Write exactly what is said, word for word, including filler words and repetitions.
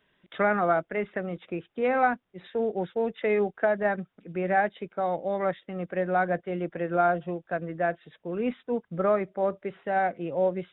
članova predstavničkih tijela su u slučaju kada birači kao ovlašteni predlagatelji predlažu kandidacijsku listu, broj potpisa i ovisi